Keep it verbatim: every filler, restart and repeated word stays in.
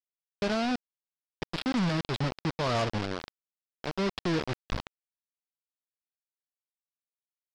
You know, the shooting range is not too far out of the way. I'll go to it with